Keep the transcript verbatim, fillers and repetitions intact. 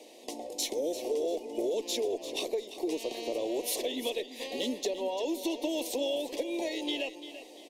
長法盲腸破壊工作からお使いまで忍者のアウトソースをお考えになった。